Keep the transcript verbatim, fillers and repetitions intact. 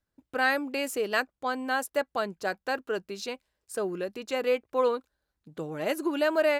Prime day सेलांत पन्नास ते पंच्यात्तर प्रतिशें सवलतीचे रेट पळोवन दोळेच घुंवले मरे.